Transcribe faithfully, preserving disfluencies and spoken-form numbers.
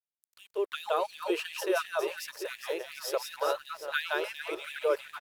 तो time equation से आप देख सकते हैं कि समान टाइम पीरियड